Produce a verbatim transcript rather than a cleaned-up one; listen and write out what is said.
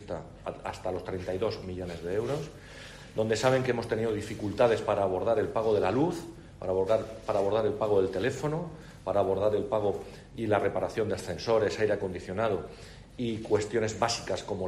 hasta los treinta y dos millones de euros, donde saben que hemos tenido dificultades para abordar el pago de la luz, para abordar, para abordar el pago del teléfono, para abordar el pago y la reparación de ascensores, aire acondicionado y cuestiones básicas como